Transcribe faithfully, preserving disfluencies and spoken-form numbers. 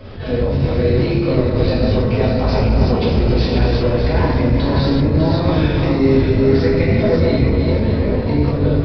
Pero yo le dedico, pues en eso que ha pasado muchos profesionales por acá, entonces no, eh, se quería